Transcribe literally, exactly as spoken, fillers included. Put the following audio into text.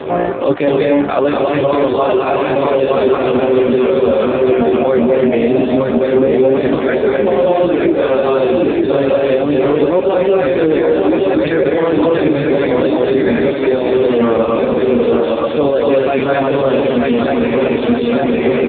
Okay, okay. I like I like a lot. So like like